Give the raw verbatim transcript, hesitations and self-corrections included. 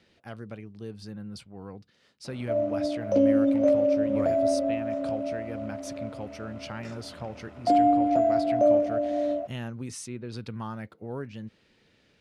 everybody lives in in this world. So you have Western American culture, you have Hispanic culture, you have Mexican culture, and China's culture, Eastern culture, Western culture, and we see there's a demonic origin.